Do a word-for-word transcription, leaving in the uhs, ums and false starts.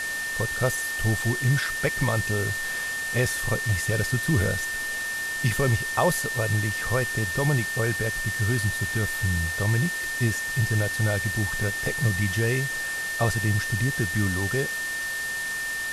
Podcast Tofu im Speckmantel. Es freut mich sehr, dass du zuhörst. Ich freue mich außerordentlich, heute Dominik Eulberg begrüßen zu dürfen. Dominik ist international gebuchter Techno-D J, außerdem studierter Biologe